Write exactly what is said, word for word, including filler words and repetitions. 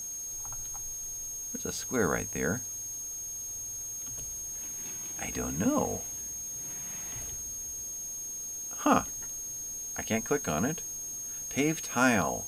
There's a square right there. I don't know. Huh. I can't click on it. Paved tile.